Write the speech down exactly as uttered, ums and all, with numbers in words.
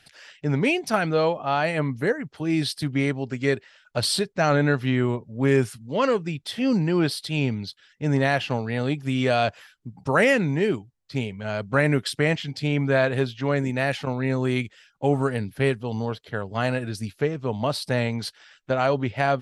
In the meantime, though, I am very pleased to be able to get a sit-down interview with one of the two newest teams in the National Arena League, the uh, brand new team, uh, brand new expansion team that has joined the National Arena League over in Fayetteville, North Carolina. It is the Fayetteville Mustangs that I will be have